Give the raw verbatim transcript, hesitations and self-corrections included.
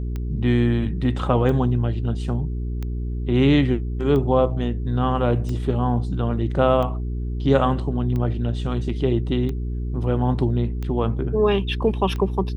de, de travailler mon imagination. Et je veux voir maintenant la différence dans l'écart qu'il y a entre mon imagination et ce qui a été vraiment tourné, tu vois un peu. Ouais, je comprends, je comprends tout